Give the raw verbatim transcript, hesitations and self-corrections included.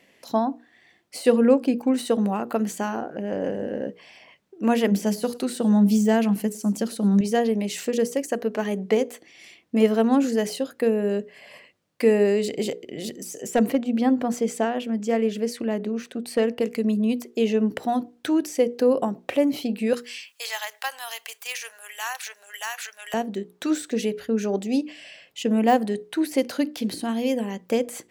Tran sur l'eau qui coule sur moi comme ça, heu, moi j'aime ça surtout sur mon visage en fait, sentir sur mon visage et mes cheveux. Je sais que ça peut paraître bête, mais vraiment je vous assure que que j'ai j'ai j ça me fait du bien de penser ça. Je me dis: «Allez, je vais sous la douche toute seule quelques minutes» et je me prends toute cette eau en pleine figure et j'arrête pas de me répéter: «Je me lave, je me lave, je me lave de tout ce que j'ai pris aujourd'hui. Je me lave de tous ces trucs qui me sont arrivés dans la tête».